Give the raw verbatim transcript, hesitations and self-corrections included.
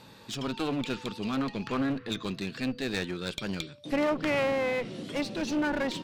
Y sobre todo mucho esfuerzo humano componen el contingente de ayuda española. Creo que esto es una respuesta